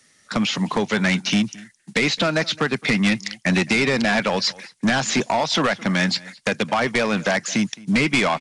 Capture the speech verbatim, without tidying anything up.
comes from COVID nineteen. Based on expert opinion and the data in adults, N A C I also recommends that the bivalent vaccine may be offered